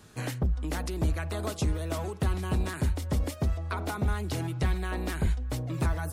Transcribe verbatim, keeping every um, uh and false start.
Ngati nikateko chiwelo utanana. Apa manje ni tanana.